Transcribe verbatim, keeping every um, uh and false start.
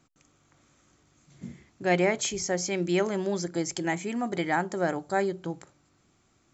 горячий совсем белый музыка из кинофильма бриллиантовая рука ютуб